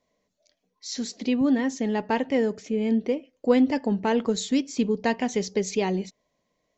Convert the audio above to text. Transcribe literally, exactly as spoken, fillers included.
Sus tribunas en la parte de occidente cuenta con palcos suites y butacas especiales.